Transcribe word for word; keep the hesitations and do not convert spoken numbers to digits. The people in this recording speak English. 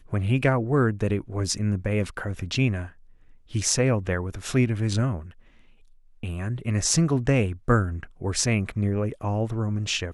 When he got word that it was in the Bay of Carthagena, he sailed there with a fleet of his own, and in a single day burned or sank nearly all the Roman ships.